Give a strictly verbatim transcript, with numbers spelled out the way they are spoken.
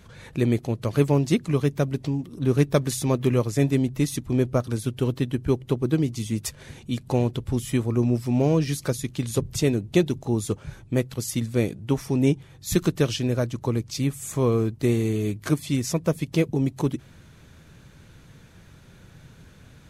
Les mécontents revendiquent le rétablissement, le rétablissement de leurs indemnités supprimées par les autorités depuis octobre deux mille dix-huit. Ils comptent poursuivre le mouvement jusqu'à ce qu'ils obtiennent gain de cause. Maître Sylvain Dauphoné, secrétaire général du collectif des greffiers centrafricains au micro de...